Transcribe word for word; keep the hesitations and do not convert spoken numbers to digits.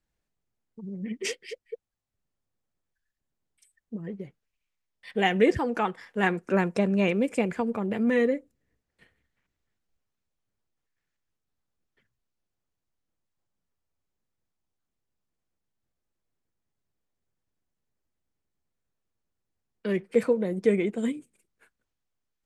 Bởi vậy làm riết không còn làm làm càng ngày mới càng không còn đam mê đấy. Ừ, cái khúc này chưa nghĩ tới.